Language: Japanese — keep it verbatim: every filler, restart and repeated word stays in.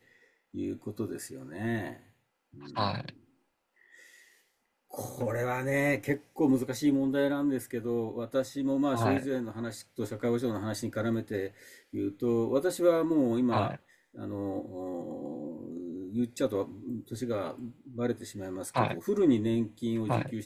いうことですよね。うん、はい。これはね、結構難しい問題なんですけど、私もまあ消はい。費税の話と社会保障の話に絡めて言うと、私はもう今、はい。あの、お言っちゃうと年がバレてしまいますけど、はい。フルに年金を受はい。給